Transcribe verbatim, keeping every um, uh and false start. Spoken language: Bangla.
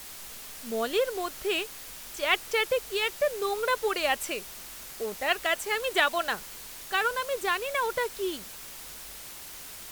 মলের মধ্যে চ্যাটচ্যাটে কি একটা নোংরা পড়ে আছে, ওটার কাছে আমি যাব না কারণ আমি জানি না ওটা কি।